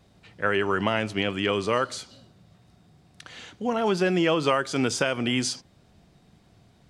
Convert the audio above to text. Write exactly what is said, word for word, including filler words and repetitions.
Area reminds me of the Ozarks. When I was in the Ozarks in the seventies,